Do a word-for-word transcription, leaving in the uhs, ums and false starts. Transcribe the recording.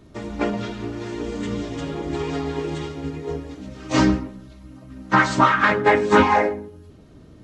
Das war ein Befehl!